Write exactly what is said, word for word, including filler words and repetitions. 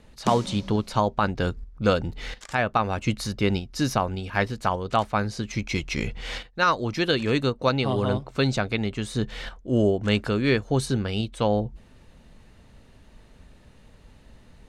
超级多操办的人，他有办法去指点你，至少你还是找得到方式去解决。那我觉得有一个观念我能分享给你，就是我每个月或是每一周